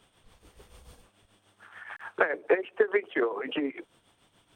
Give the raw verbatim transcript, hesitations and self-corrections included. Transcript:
Ναι, έχετε δίκιο.